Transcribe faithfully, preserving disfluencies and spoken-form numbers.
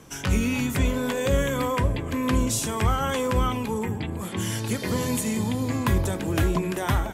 Hivi leo ni shawai wangu, kipenzi huu nitakulinda.